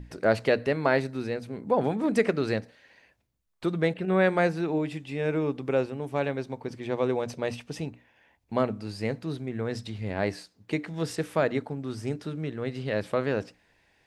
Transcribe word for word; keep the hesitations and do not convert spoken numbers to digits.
Acho que é até mais de duzentos. Bom, vamos vamos dizer que é duzentos. Tudo bem que não é mais hoje o dinheiro do Brasil não vale a mesma coisa que já valeu antes, mas tipo assim, mano, duzentos milhões de reais. O que que você faria com duzentos milhões de reais? Fala a verdade.